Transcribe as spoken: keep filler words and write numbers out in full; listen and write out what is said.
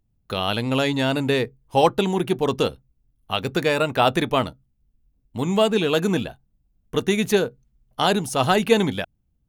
കാലങ്ങളായി ഞാൻ എന്റെ ഹോട്ടൽ മുറിക്ക് പുറത്ത് അകത്ത് കയറാൻ കാത്തിരിപ്പാണ്, മുൻവാതിൽ ഇളകുന്നില്ല, പ്രത്യേകിച്ച് ആരും സഹായിക്കാനുമില്ല.